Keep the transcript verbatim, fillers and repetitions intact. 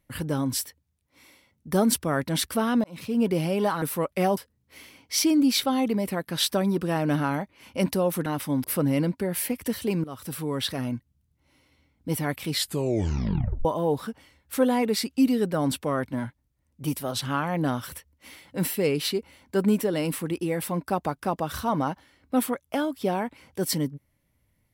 gedanst. Danspartners kwamen en gingen de hele avond voor elk. Cindy zwaaide met haar kastanjebruine haar en toverde avond van hen een perfecte glimlach tevoorschijn. Met haar kristallen ogen verleidde ze iedere danspartner. Dit was haar nacht. Een feestje dat niet alleen voor de eer van Kappa Kappa Gamma, maar voor elk jaar dat ze het